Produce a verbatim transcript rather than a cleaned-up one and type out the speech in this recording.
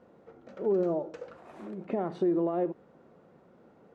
Well, you can't see the label.